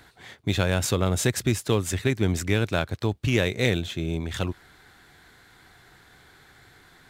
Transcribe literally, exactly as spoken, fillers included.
מי שהיה סולן הסקס פיסטולס החליט במסגרת להקתו פי איי אל, שהיא מחלוט...